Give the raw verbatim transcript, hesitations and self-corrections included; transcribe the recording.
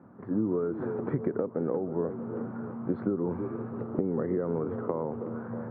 To do was pick it up and over this little thing right here. I don't know what it's called.